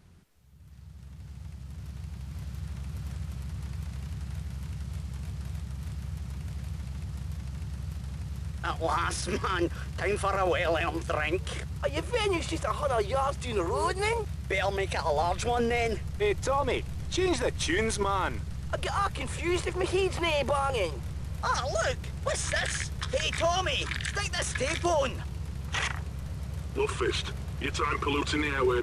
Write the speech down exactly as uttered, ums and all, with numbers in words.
At last, man. Time for a well-earned drink. Are you venue's just a hundred yards down the road, man? Better make it a large one, then. Hey, Tommy, change the tunes, man. I get all confused if my head's nae banging. Ah, look! What's this? Hey, Tommy, stick this tape on. No fist. Your time polluting the airway.